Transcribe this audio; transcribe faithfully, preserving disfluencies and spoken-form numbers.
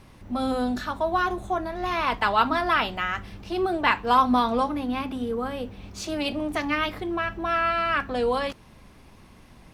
มึงเขาก็ว่าทุกคนนั่นแหละแต่ว่าเมื่อไหร่นะที่มึงแบบลองมองโลกในแง่ดีเว้ยชีวิตมึงจะง่ายขึ้นมากๆเลยเว้ย